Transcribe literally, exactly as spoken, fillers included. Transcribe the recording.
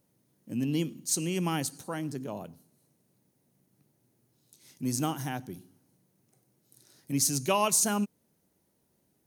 And then so Nehemiah is praying to God. And he's not happy. And he says, God, sound